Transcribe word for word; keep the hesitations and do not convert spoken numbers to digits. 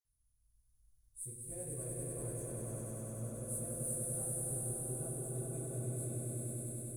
ਸਿੱਖਿਆ ਰਿਵਾਇਤੀ ਪਾਠਸ਼ਾਲਾ ਮਦਰਸਿਆਂ ਦੇ ਸਿਧਾਂਤ ਤੇ ਗੁਰੂਕੁਲਾਂ ਵਿੱਚ ਦਿੱਤੀ ਜਾਂਦੀ ਸੀ।